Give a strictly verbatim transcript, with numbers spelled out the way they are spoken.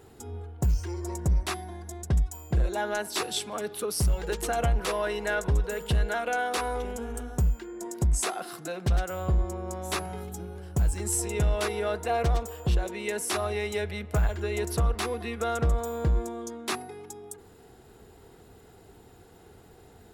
دلم از چشمای تو ساده ترن، وای نبوده کنارم سخته برام، از این سیاهی ها درام شبیه سایه بی پرده یه تار بودی برام.